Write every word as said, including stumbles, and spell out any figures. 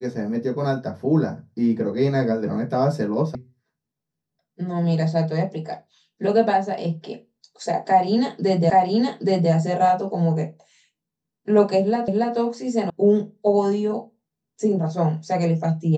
que se había metido con Altafula y creo que Gina Calderón estaba celosa. No, mira, o sea, te voy a explicar. Lo que pasa es que, o sea, Karina desde, Karina desde hace rato como que lo que es la, es la toxi, un odio sin razón, o sea, que le fastidia